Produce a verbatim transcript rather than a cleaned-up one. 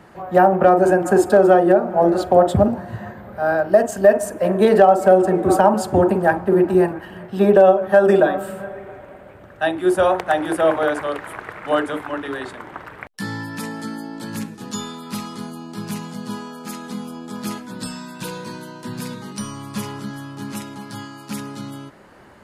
young brothers and sisters are here, all the sportsmen. Uh, let's, let's engage ourselves into some sporting activity and lead a healthy life. Thank you, sir. Thank you, sir, for your words of motivation.